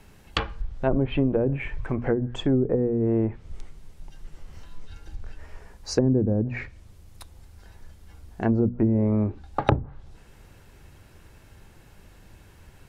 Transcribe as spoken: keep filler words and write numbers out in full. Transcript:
that machined edge compared to a sanded edge ends up being